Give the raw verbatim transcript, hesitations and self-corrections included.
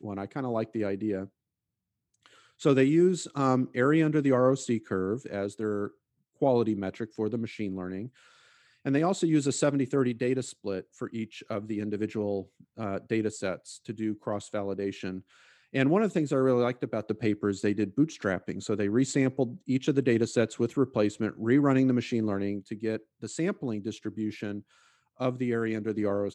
one. I kind of like the idea. So they use um, area under the R O C curve as their quality metric for the machine learning. And they also use a seventy thirty data split for each of the individual uh, data sets to do cross-validation. And one of the things I really liked about the paper is they did bootstrapping. So they resampled each of the data sets with replacement, rerunning the machine learning to get the sampling distribution of the area under the R O